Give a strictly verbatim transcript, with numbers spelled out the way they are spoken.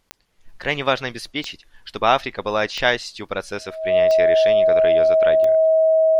Крайне важно обеспечить, чтобы Африка была частью процессов принятия решений, которые ее затрагивают.